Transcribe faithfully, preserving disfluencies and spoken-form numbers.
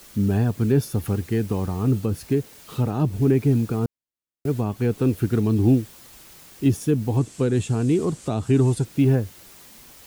मैं अपने सफ़र के दौरान बस के ख़राब होने के इम्कान में वाक़ईतन फ़िक्रमंद हूँ। इससे बहुत परेशानी और ताख़ीर हो सकती है।